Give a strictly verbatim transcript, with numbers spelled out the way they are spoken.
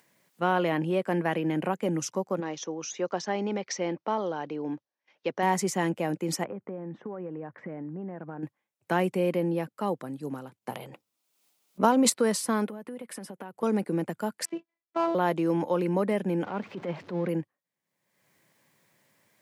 Vaalean hiekanvärinen rakennuskokonaisuus, joka sai nimekseen Palladium ja pääsisäänkäyntinsä eteen suojelijakseen Minervan, taiteiden ja kaupan jumalattaren. Valmistuessaan tuhatyhdeksänsataakolmekymmentäkaksi Palladium oli modernin arkkitehtuurin